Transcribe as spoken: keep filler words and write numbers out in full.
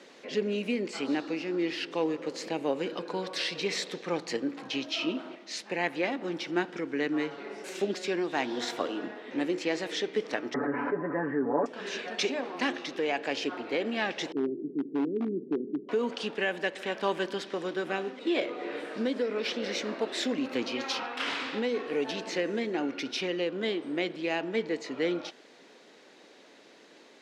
że mniej więcej na poziomie szkoły podstawowej około trzydzieści procent dzieci sprawia bądź ma problemy w funkcjonowaniu swoim. No więc ja zawsze pytam, czy to się wydarzyło? Czy, tak, czy to jakaś epidemia, czy to pyłki, prawda, kwiatowe to spowodowały? Nie. My dorośli, żeśmy popsuli te dzieci. My rodzice, my nauczyciele, my media, my decydenci.